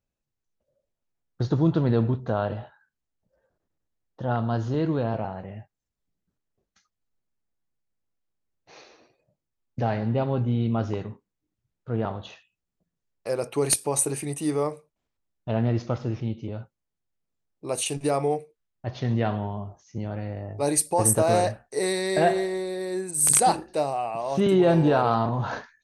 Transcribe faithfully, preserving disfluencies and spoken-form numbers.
A questo punto mi devo buttare tra Maseru e Arare. Dai, andiamo di Maseru. Proviamoci. È la tua risposta definitiva? È la mia risposta definitiva. L'accendiamo? Accendiamo, signore La risposta è presentatore. Eh, esatta! sì, Ottimo lavoro. andiamo.